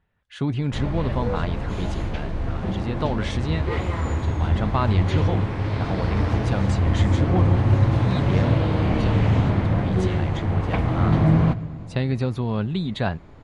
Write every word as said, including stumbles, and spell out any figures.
收听直播的方法也特别简单啊，直接到了时间，这晚上八点之后，然后我这个头像显示直播中，一点我头像就可以进来直播间了啊。下一个叫做力战